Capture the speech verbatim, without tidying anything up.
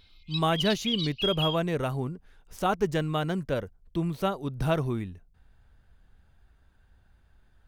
माझ्याशी मित्रभावाने राहून सात जन्मानंतर तुमचा उद्धार होईल.